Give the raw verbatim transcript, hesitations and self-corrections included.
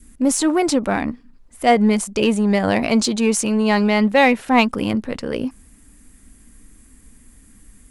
Mister Winterbourne," said Miss Daisy Miller, introducing the young man very frankly and prettily.